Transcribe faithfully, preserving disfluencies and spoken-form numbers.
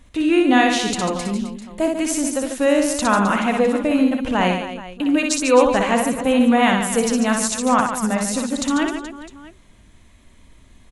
Do you know, she told him, that this is the first time I have ever been in a play in which the author hasn't been round setting us to rights most of the time?